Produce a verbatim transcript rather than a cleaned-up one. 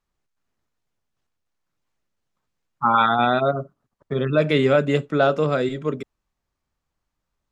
Ah, pero es la que lleva diez platos ahí porque